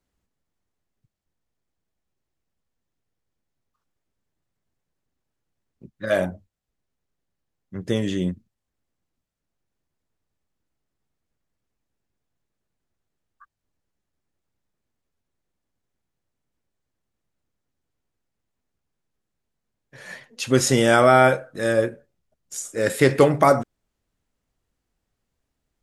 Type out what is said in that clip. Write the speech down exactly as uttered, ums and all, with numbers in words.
É, entendi. Tipo assim, ela é, é, setou um padrão.